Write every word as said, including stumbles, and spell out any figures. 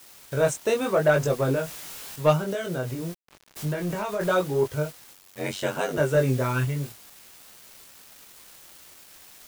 रस्ते में वॾा जबल, वहंदड़ नदियूं, नंढा वॾा ॻोठ ऐं शहर नज़र ईंदा आहिनि।